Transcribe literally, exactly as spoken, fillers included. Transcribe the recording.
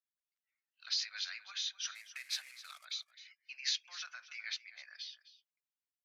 Les seves aigües són intensament blaves i disposa d'antigues pinedes.